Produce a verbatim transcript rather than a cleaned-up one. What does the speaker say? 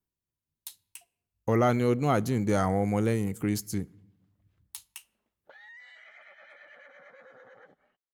Ọ̀la ni ọdún àjíǹde àwọn ọmọlẹ́yìn Kristi.